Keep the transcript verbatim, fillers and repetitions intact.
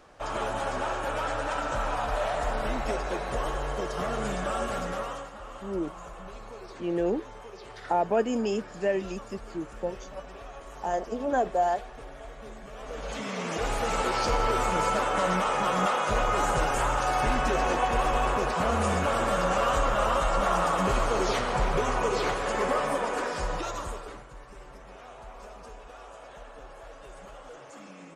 Fruits, you know, our body needs very little to function, and even at that,